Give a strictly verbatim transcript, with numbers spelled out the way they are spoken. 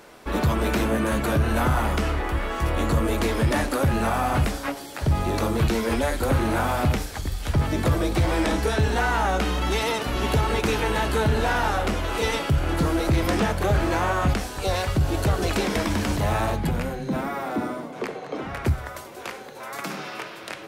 You got me giving that good love. You got me giving that good love. You got me giving that good love. You got me giving that good love. Yeah, you got me giving that good love. Yeah, you got me giving that good love. Yeah, you got me giving that good love.